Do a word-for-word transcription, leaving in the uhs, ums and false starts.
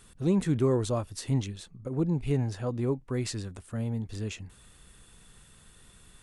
The lean-to door was off its hinges, but wooden pins held the oak braces of the frame in position.